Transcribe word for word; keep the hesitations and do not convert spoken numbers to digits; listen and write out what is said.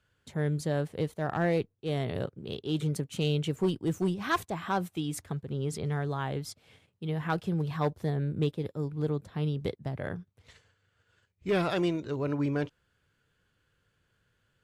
in terms of if there are you know, agents of change, if we if we have to have these companies in our lives, you know, how can we help them make it a little tiny bit better? Yeah, I mean, when we mentioned